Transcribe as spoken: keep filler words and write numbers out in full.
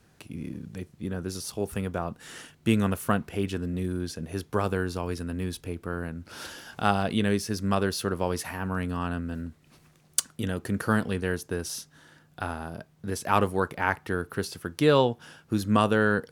they, you know, there's this whole thing about being on the front page of the news, and his brother's always in the newspaper, and uh, you know, he's, his mother's sort of always hammering on him, and you know, concurrently there's this uh, this out of work actor Christopher Gill, whose mother